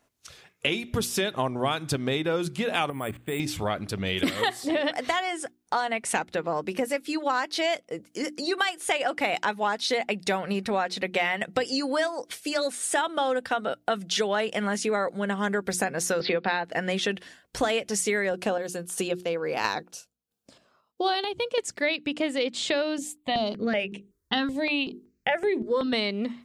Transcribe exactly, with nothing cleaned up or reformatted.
eight percent on Rotten Tomatoes. Get out of my face, Rotten Tomatoes. That is unacceptable, because if you watch it, you might say, okay, I've watched it, I don't need to watch it again, but you will feel some modicum of joy unless you are one hundred percent a sociopath, and they should play it to serial killers and see if they react. Well, and I think it's great because it shows that, like, every every woman